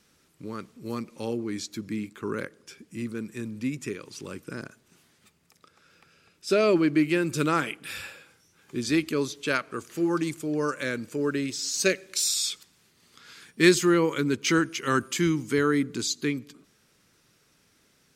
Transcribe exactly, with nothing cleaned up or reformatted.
want, want always to be correct, even in details like that. So we begin tonight, Ezekiel's chapter forty-four and forty-six. Israel and the church are two very distinct